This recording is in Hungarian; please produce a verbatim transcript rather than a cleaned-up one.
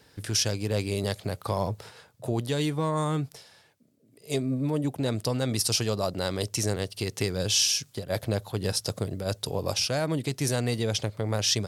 ifjúsági regényeknek a kódjaival. Én mondjuk nem tudom, nem biztos, hogy odaadnám egy tizenegy-két éves gyereknek, hogy ezt a könyvet olvassa el. Mondjuk egy tizennégy évesnek meg már simán